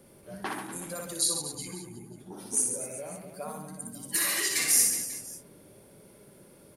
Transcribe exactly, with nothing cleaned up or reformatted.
indabyo zo mu gihugu zirabira kandi igiti kibisi